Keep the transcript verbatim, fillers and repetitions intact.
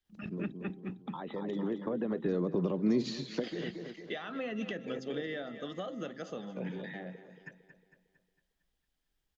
عشان البسودة ما ت- ما تضربنيش، فاكر؟ يا عم هي دي كانت مسؤوليه؟ انت بتهزر قسما بالله.